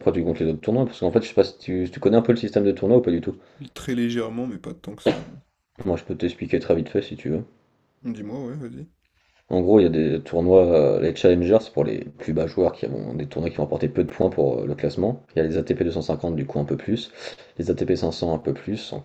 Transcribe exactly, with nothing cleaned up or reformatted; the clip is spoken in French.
Pourquoi tu comptes les autres tournois? Parce qu'en fait, je sais pas si tu, si tu connais un peu le système de tournoi ou pas du tout. Très légèrement, mais pas tant que ça. Moi, je peux t'expliquer très vite fait si tu veux. Dis-moi, ouais, vas-y. En gros, il y a des tournois, euh, les Challengers, c'est pour les plus bas joueurs qui ont des tournois qui vont apporter peu de points pour euh, le classement. Il y a les A T P deux cent cinquante, du coup un peu plus. Les A T P cinq cents, un peu plus.